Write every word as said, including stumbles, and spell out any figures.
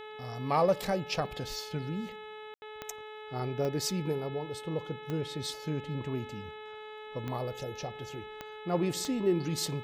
uh, Malachi chapter three. And uh, this evening I want us to look at verses thirteen to eighteen of Malachi chapter three. Now we've seen in recent